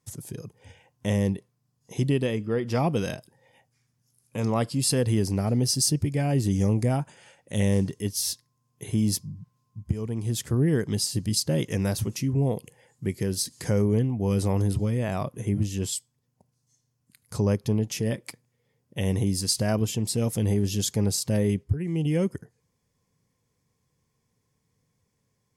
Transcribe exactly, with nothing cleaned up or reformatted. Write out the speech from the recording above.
the field. And he did a great job of that. And like you said, he is not a Mississippi guy. He's a young guy. And it's he's building his career at Mississippi State. And that's what you want, because Cohen was on his way out. He was just collecting a check, and he's established himself, and he was just going to stay pretty mediocre.